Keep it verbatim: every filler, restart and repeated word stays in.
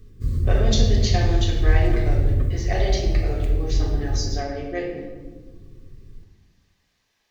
But much of the challenge of writing code is editing code you or someone else has already written.